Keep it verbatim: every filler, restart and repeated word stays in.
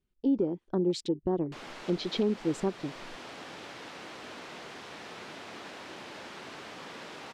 Edith understood better, and she changed the subject.